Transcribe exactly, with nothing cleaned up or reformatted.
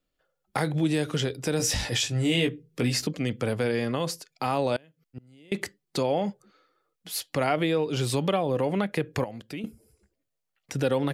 ak bude akože, teraz ešte nie je prístupný pre verejnosť, ale niekto spravil, že zobral rovnaké prompty, teda rovnaké